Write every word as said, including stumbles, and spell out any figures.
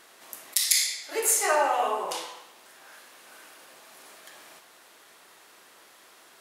Goed zo!